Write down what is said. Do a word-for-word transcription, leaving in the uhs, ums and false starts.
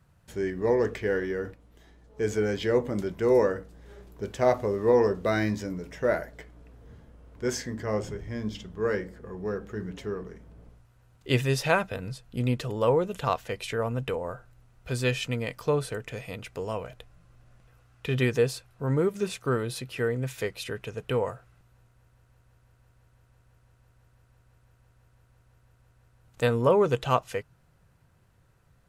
The roller carrier is that as you open the door, the top of the roller binds in the track. This can cause the hinge to break or wear prematurely. If this happens, you need to lower the top fixture on the door, positioning it closer to the hinge below it. To do this, remove the screws securing the fixture to the door. Then lower the top fixture.